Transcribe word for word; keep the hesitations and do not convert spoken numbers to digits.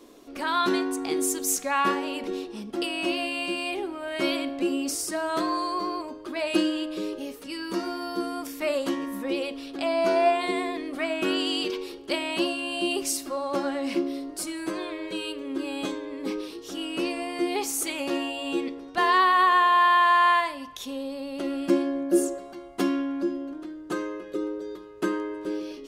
comment and subscribe, and it would be so great if you favorite and rate. Thanks for tuning in. Here saying bye, kids.